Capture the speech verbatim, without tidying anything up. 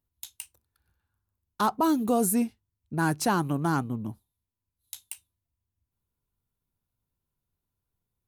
Akpa Ngozi na-acha anụnụ anụnụ.